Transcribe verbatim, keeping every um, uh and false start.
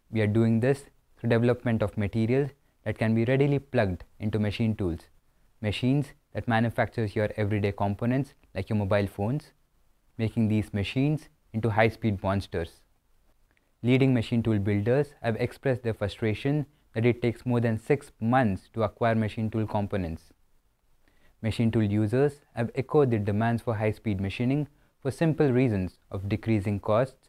We are doing this through development of materials that can be readily plugged into machine tools, machines that manufactures your everyday components like your mobile phones, making these machines into high-speed monsters. Leading machine tool builders have expressed their frustration that it takes more than six months to acquire machine tool components. Machine tool users have echoed the demands for high-speed machining for simple reasons of decreasing costs